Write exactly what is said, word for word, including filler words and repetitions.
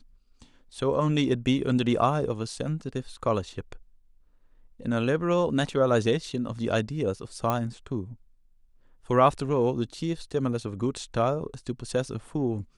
so only it be under the eye of a sensitive scholarship, in a liberal naturalization of the ideas of science too. For after all, the chief stimulus of good style is to possess a full